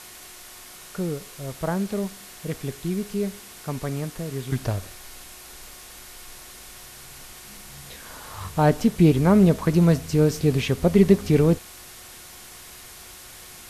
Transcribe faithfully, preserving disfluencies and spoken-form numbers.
к параметру Reflectivity компонента результата. А теперь нам необходимо сделать следующее: подредактировать